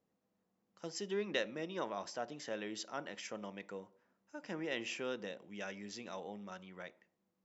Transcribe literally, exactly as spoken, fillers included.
considering that many of our starting salaries aren't astronomical how can we ensure that we are using our own money right